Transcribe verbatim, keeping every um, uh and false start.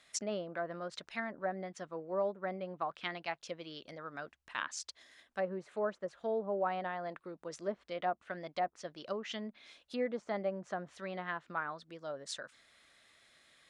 named are the most apparent remnants of a world-rending volcanic activity in the remote past, by whose force this whole Hawaiian island group was lifted up from the depths of the ocean, here descending some three and a half miles below the surface.